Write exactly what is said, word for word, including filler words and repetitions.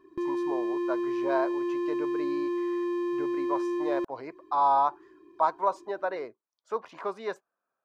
smlouvu, takže určitě dobrý, dobrý vlastně pohyb. A pak vlastně tady jsou příchozí